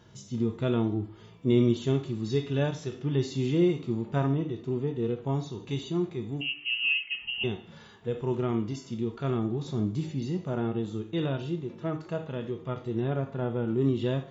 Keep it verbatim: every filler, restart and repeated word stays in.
Studio Kalangu, une émission qui vous éclaire sur tous les sujets et qui vous permet de trouver des réponses aux questions que vous posez. Les programmes du Studio Kalangu sont diffusés par un réseau élargi de trente-quatre radios partenaires à travers le Niger